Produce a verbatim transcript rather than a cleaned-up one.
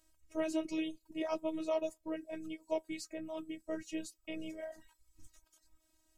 Presently, the album is out of print and new copies cannot be purchased anywhere.